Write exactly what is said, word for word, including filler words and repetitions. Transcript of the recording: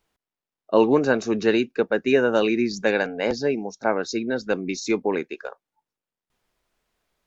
Alguns han suggerit que patia de deliris de grandesa i mostrava signes d'ambició política.